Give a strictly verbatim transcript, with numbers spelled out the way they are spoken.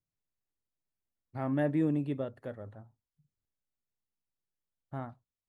हाँ, मैं भी उन्हीं की बात कर रहा था। हाँ।